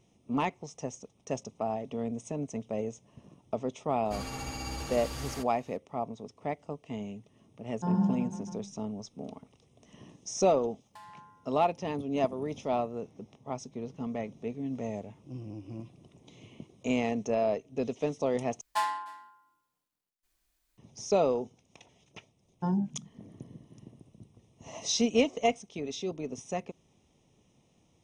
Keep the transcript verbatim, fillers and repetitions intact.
Michaels testi testified during the sentencing phase of her trial that his wife had problems with crack cocaine, but has been clean since their son was born. So, a lot of times when you have a retrial, the, the prosecutors come back bigger and badder. Mm-hmm. And uh, the defense lawyer has to... So, she, if executed, she'll be the second